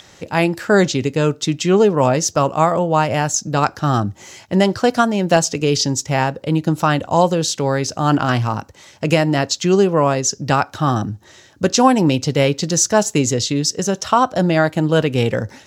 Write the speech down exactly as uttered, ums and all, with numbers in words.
I encourage you to go to Julie Roys, spelled R O Y S dot com, and then click on the Investigations tab, and you can find all those stories on I hop. Again, that's Julie Roys dot com. But joining me today to discuss these issues is a top American litigator,